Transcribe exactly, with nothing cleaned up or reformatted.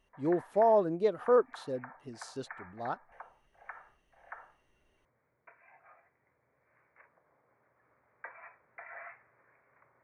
"You'll fall and get hurt," said his sister Blot.